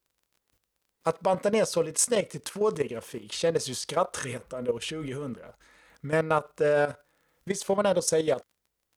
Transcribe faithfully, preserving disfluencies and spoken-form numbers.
Att banta ner Solid Snake till två D-grafik kändes ju skrattretande år tjugohundra. Men att eh, visst får man ändå säga att